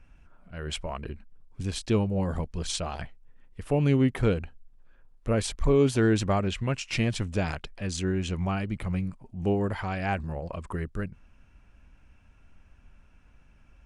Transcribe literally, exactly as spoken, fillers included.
I responded, with a still more hopeless sigh. If only we could. But I suppose there is about as much chance of that as there is of my becoming Lord High Admiral of Great Britain.